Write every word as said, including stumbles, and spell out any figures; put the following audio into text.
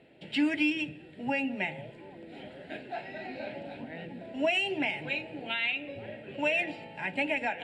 Judy Wingman. Wayneman. Wayne Wang. Wayne. I think I got it.